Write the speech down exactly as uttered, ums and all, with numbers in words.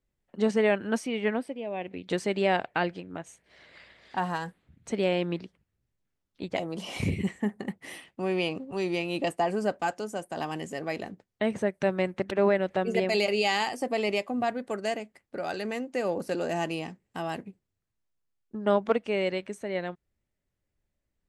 Yo sería, no sé, yo no sería Barbie, yo sería alguien más. Ajá, Sería Emily y ya. Emily. Muy bien, muy bien. Y gastar sus zapatos hasta el amanecer bailando. Exactamente, pero bueno, Y se también, pelearía, se pelearía con Barbie por Derek, probablemente, o se lo dejaría a Barbie. no porque Derek estaría enamorado.